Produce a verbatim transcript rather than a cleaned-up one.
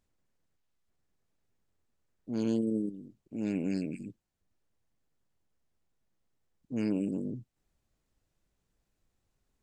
مم. مم. مم.